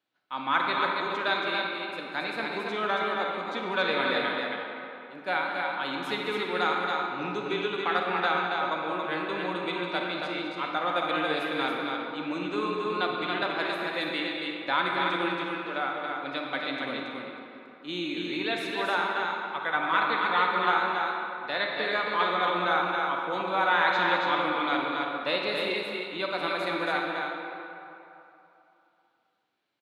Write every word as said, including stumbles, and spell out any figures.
ఆ మార్కెట్‌లో కూర్చోడానికి అసలు కనీసం కూర్చోవడానికి కూడా కుర్చీలు కూడా లేవండి అక్కడ. ఇంకా ఆ ఇన్సెంటివ్‌లు కూడా ముందు బిల్లులు పడకుండా ఒక మూడు రెండు, మూడు బిల్లులు తప్పించి ఆ తర్వాత బిల్లులు వేస్తున్నారు. ఈ ముందు ఉన్న బిల్లుల పరిస్థితి ఏంటి? దాని గురించి కూడా కొంచెం పట్టించుకోండి. ఈ రీలర్స్ కూడా అక్కడ మార్కెట్ రాకుండా డైరెక్ట్‌గా పాల్గొనకుండా ఆ ఫోన్ ద్వారా యాక్షన్‌లో పాల్గొంటున్నారు. దయచేసి ఈ యొక్క సమస్యను కూడా